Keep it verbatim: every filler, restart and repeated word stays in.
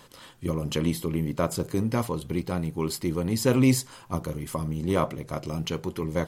Violoncelistul invitat să cânte a fost britanicul Stephen Isserlis, a cărui familie a plecat la începutul veacului